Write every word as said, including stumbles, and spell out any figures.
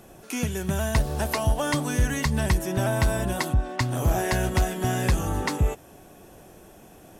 Kill a man, and from when we reach ninety-nine, now, now why am I my own?